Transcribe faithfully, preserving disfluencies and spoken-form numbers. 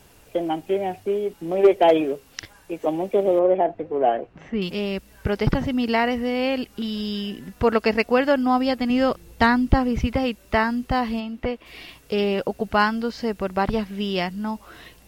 se mantiene así muy decaído y con muchos dolores articulares. Sí, eh, protestas similares de él, y por lo que recuerdo no había tenido tantas visitas y tanta gente eh, ocupándose por varias vías, ¿no?